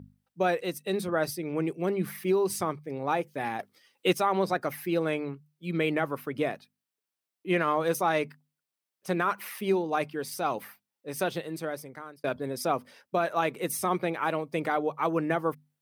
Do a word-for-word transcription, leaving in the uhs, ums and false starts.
But it's interesting when you, when you feel something like that, it's almost like a feeling you may never forget. You know, it's like to not feel like yourself is such an interesting concept in itself. But like, it's something I don't think I will, I will never